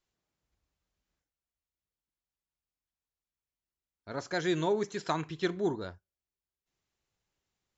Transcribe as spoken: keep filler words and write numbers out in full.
Расскажи новости Санкт-Петербурга.